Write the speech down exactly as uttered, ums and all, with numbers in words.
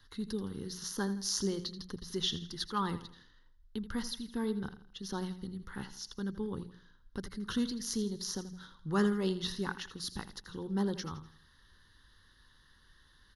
Kudoy, as the sun slid into the position described, impressed me very much as I have been impressed when a boy by the concluding scene of some well-arranged theatrical spectacle or melodrama.